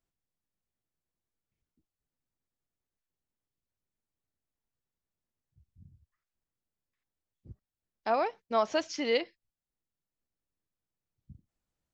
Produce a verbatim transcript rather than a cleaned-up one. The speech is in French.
Ah ouais? Non, ça stylé.